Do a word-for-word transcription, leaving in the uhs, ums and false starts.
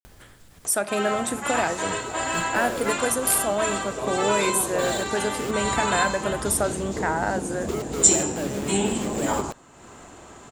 Só que ainda não tive coragem. Ah, porque depois eu sonho com a coisa, depois eu fico meio encanada quando eu tô sozinha em casa.